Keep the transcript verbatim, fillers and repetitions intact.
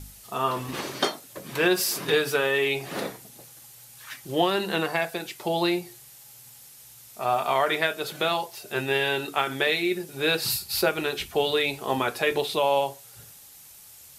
Um, this is a one and a half inch pulley. Uh, I already had this belt, and then I made this seven inch pulley on my table saw